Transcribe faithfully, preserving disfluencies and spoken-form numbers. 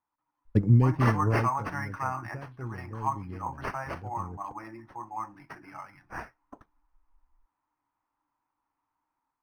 Like making it right. Solitary clown enters the ring, hogging an oversized form while waving forlornly to the audience.